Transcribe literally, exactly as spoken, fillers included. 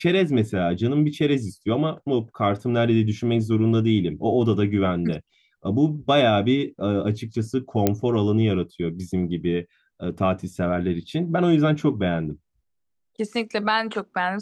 Çerez mesela, canım bir çerez istiyor ama o kartım nerede diye düşünmek zorunda değilim. O odada güvende. E, Bu bayağı bir e, açıkçası konfor alanı yaratıyor bizim gibi e, tatil severler için. Ben o yüzden çok beğendim. Kesinlikle ben çok beğendim.